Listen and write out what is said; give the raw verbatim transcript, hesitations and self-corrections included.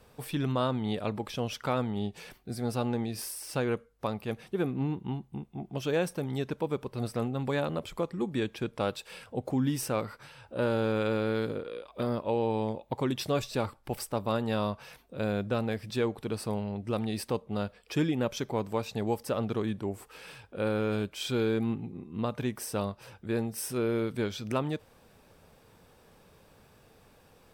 filmami albo książkami związanymi z cyberpunkiem. Nie wiem, m- m- może ja jestem nietypowy pod tym względem, bo ja na przykład lubię czytać o kulisach, e, e, o okolicznościach powstawania e, danych dzieł, które są dla mnie istotne, czyli na przykład właśnie Łowcy Androidów, e, czy Matrixa, więc e, wiesz, dla mnie